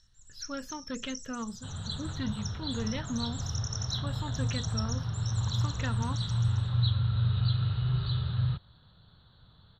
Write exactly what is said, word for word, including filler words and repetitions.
soixante-quatorze route du Pont de l'Hermance, soixante-quatorze, cent quarante